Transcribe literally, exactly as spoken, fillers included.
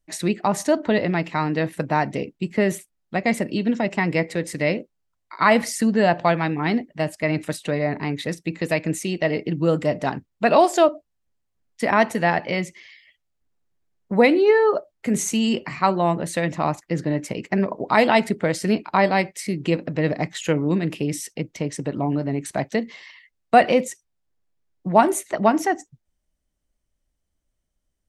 next week, I'll still put it in my calendar for that date. Because like I said, even if I can't get to it today, I've soothed that part of my mind that's getting frustrated and anxious, because I can see that it, it will get done. But also to add to that is when you can see how long a certain task is going to take. And I like to personally, I like to give a bit of extra room in case it takes a bit longer than expected. But it's once, th- once that's